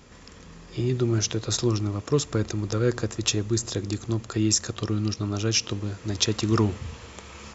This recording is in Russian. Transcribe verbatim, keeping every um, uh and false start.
Я не думаю, что это сложный вопрос, поэтому давай-ка отвечай быстро, где кнопка есть, которую нужно нажать, чтобы начать игру.